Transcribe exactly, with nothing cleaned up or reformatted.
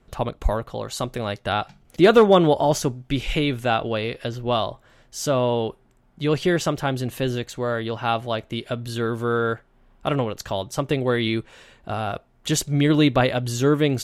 atomic particle or something like that. The other one will also behave that way as well. So you'll hear sometimes in physics where you'll have like the observer, I don't know what it's called, something where you uh, just merely by observing